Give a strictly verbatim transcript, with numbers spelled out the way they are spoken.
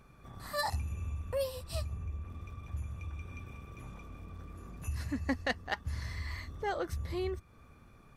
That looks painful.